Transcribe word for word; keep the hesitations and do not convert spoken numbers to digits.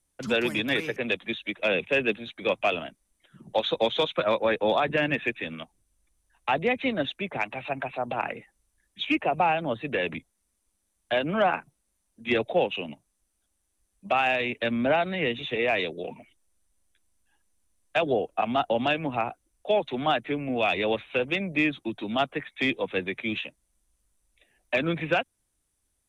Darubi, no, second deputy speaker, uh, first deputy speaker of parliament, or or suspect or or agent sitting. No, I did change a speaker and Kasankasa by speaker by no see Debbie, and Ra, dear course on by a Mrani, she say, I woman. Ewo, ama or my muha, call to my team, there was seven days automatic stay of execution. And notice that